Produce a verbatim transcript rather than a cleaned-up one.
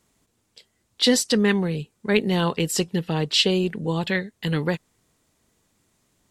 Just a memory. Right now it signified shade, water, and a record.